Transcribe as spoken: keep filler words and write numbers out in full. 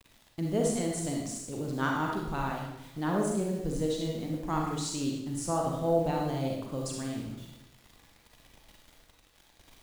In this instance, it was not occupied, and I was given position in the prompter seat and saw the whole ballet at close range.